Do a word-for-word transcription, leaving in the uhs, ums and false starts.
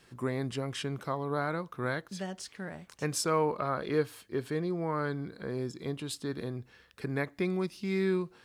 Grand Junction, Colorado, correct? That's correct. And so uh, if if anyone is interested in connecting with you,